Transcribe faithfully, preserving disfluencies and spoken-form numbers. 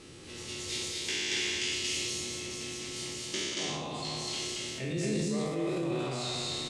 And this is roughly the class